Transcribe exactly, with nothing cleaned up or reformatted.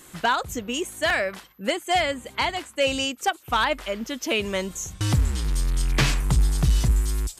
About to be served. This is N X Daily Top five Entertainment.